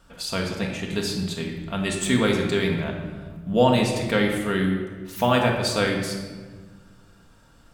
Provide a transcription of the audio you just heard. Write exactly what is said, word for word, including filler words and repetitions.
episodes I think you should listen to. And there's two ways of doing that. One is to go through five episodes